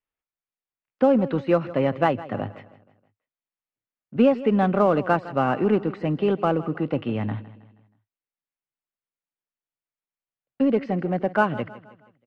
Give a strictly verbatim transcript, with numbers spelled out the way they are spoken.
Toimitusjohtajat väittävät. Viestinnän rooli kasvaa yrityksen kilpailukykytekijänä. yhdeksänkymmentäkahdeksan